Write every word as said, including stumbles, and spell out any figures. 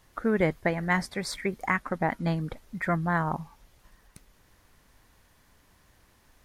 Recruited by a master street acrobat named Dromell.